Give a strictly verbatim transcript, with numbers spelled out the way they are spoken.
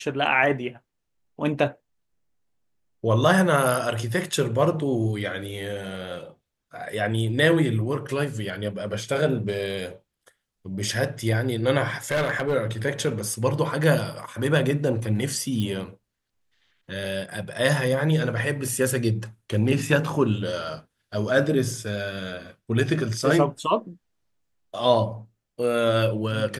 عشان لا عادي يعني. وانت؟ والله انا اركيتكتشر برضو يعني آه، يعني ناوي الورك لايف يعني ابقى بشتغل ب- بشهادتي، يعني ان انا فعلا حابب الاركيتكتشر، بس برضو حاجه حاببها جدا كان نفسي آه، ابقاها. يعني انا بحب السياسه جدا، كان نفسي ادخل آه، او ادرس بوليتيكال سياسة ساينس. واقتصاد. اه آه،